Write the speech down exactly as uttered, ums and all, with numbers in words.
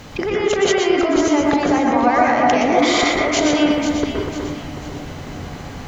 You can just really go to the green bar again. Actually,